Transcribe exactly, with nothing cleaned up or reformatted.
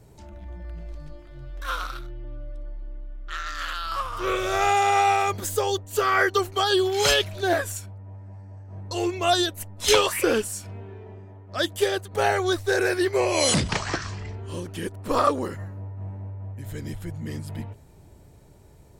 I'm so tired of my weakness! All my excuses! I can't bear with it anymore! I'll get power, even if it means be